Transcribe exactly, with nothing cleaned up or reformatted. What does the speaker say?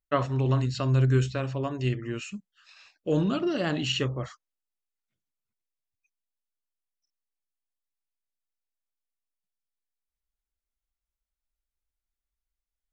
Etrafında olan insanları göster falan diyebiliyorsun. Onlar da yani iş yapar.